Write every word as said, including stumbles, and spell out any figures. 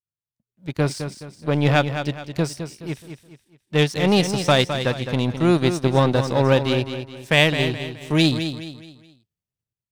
because when you have the, because if there's any society that you can improve, it's the one that's already fairly free.